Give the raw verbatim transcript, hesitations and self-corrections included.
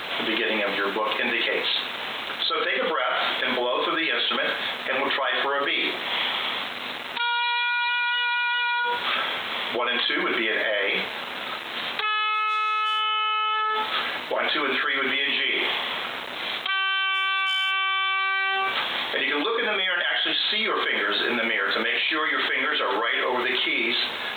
the beginning of your book indicates. So take a breath and blow through the instrument, and we'll try for a B. One and two would be an A. One, two, and three would be a G. And you can look in the mirror and actually see your fingers in the mirror to make sure your fingers are right over the keys